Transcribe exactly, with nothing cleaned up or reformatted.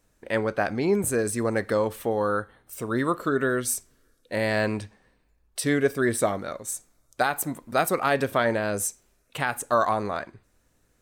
And what that means is you want to go for three recruiters and two to three sawmills. That's that's what I define as cats are online.